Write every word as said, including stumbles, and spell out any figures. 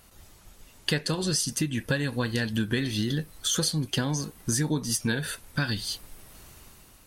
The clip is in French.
quatorze cité du Palais Royal de Belleville, soixante-quinze, zéro dix-neuf, Paris